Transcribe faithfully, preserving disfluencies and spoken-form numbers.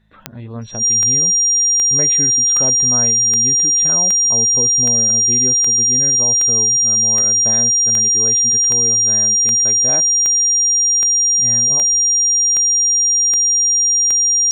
uh, you learn something new. Make sure to subscribe to my uh, YouTube channel. I will post more uh, videos for beginners, also uh, more advanced uh, manipulation tutorials and things like that. And well,